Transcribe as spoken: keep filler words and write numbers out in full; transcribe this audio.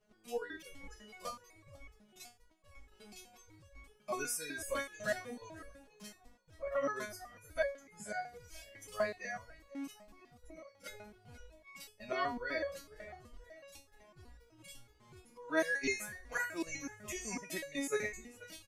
warriors and warriors. Oh, this is like the random logo. I don't remember its effect exactly. It's right down, right down, right down. Something like that. And our rare, rare, rare. Rare is Rattling Doom. It took me a second.